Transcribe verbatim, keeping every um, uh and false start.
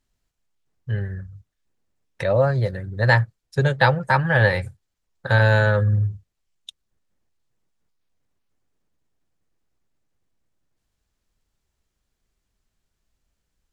Ừ. Kiểu về này nữa ta, xứ nước nóng tắm ra này. À,